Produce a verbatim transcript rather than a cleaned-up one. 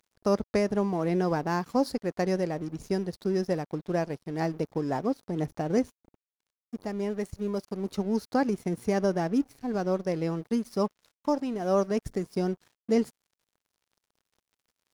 doctor Pedro Moreno Badajo, secretario de la División de Estudios de la Cultura Regional de Cólagos. Buenas tardes. Y también recibimos con mucho gusto al licenciado David Salvador de León Rizo, coordinador de extensión del